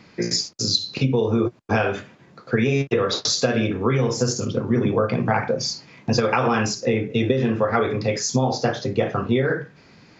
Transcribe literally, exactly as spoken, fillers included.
This is people who have created or studied real systems that really work in practice. And so it outlines a, a vision for how we can take small steps to get from here